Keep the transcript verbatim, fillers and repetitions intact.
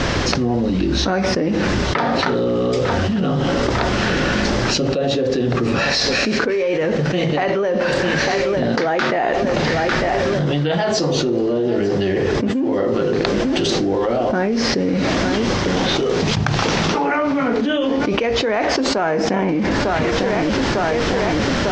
it's normally used. I see. So, you know, sometimes you have to improvise. Be creative. Ad lib. Ad lib. Yeah. Like that. Like that. I mean, they had some sort of leather in there before, mm-hmm. but it just wore out. I see. I see. So, what I'm going to do... You get your exercise, don't you? Exercise, exercise, exercise.